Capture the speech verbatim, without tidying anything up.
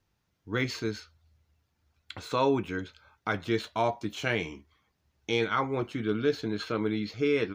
racist soldiers are just off the chain. And I want you to listen to some of these headlines.